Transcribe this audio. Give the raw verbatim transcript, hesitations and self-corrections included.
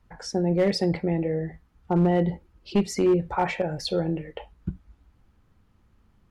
and the garrison commander, Ahmed Hifzi Pasha, surrendered.